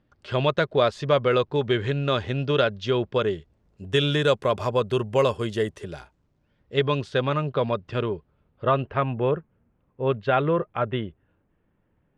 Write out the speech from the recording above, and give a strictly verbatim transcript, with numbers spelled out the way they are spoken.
କ୍ଷମତାକୁ ଆସିବା ବେଳକୁ ବିଭିନ୍ନ ହିନ୍ଦୁ ରାଜ୍ୟ ଉପରେ ଦିଲ୍ଲୀର ପ୍ରଭାବ ଦୁର୍ବଳ ହୋଇଯାଇଥିଲା ଏବଂ ସେମାନଙ୍କ ମଧ୍ୟରୁ ରନ୍ଥାମ୍ବୋର୍ ଓ ଜାଲୋର୍ ଆଦି